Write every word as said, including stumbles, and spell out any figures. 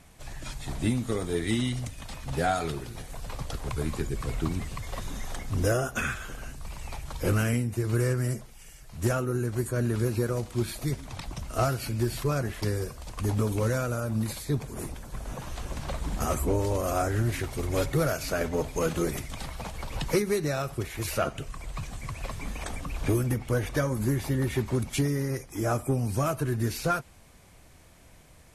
Și dincolo de vii, dealurile acoperite de păduri. Da, înainte vreme, dealurile pe care le vezi erau pustii, arse de soare și de dogoreala nisipului. Acum a ajuns și curmătura să aibă păduri. Îi vede acum și satul. De unde pășteau viștile și purceie, e acum vatră de sat.